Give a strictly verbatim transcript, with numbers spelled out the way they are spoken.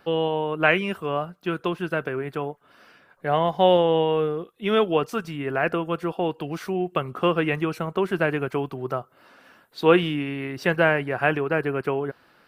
后莱茵河就都是在北威州。然后因为我自己来德国之后读书，本科和研究生都是在这个州读的，所以现在也还留在这个州。